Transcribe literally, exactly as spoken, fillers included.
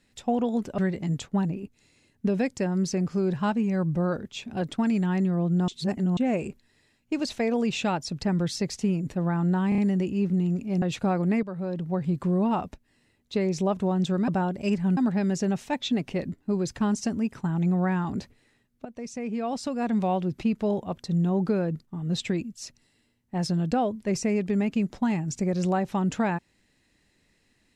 totaled one hundred twenty. The victims include Javier Birch, a twenty-nine-year-old known Jay. He was fatally shot September sixteenth around nine in the evening in a Chicago neighborhood where he grew up. Jay's loved ones remember about eight hundred remember him as an affectionate kid who was constantly clowning around. But they say he also got involved with people up to no good on the streets. As an adult, they say he had been making plans to get his life on track.